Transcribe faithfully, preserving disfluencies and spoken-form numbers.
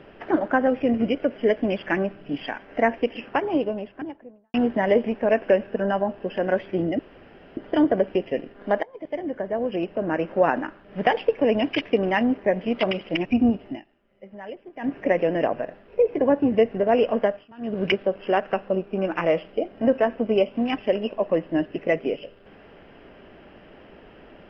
Tam ukazał się dwudziestotrzyletni mieszkaniec Pisza. W trakcie przeszukania jego mieszkania kryminalni znaleźli torebkę strunową z tuszem roślinnym, którą zabezpieczyli. Badanie te teren wykazało, że jest to marihuana. W dalszej kolejności kryminalni sprawdzili pomieszczenia piwniczne. Znaleźli tam skradziony rower. W tej sytuacji zdecydowali o zatrzymaniu dwudziestotrzylatka w policyjnym areszcie do czasu wyjaśnienia wszelkich okoliczności kradzieży.